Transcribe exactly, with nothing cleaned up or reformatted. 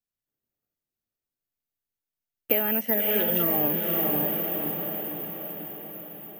¿Qué van a hacer? No.